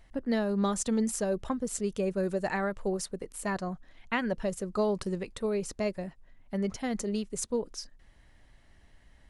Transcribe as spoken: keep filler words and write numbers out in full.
But no, Masterman so pompously gave over the Arab horse with its saddle and the purse of gold to the victorious beggar, and then turned to leave the sports.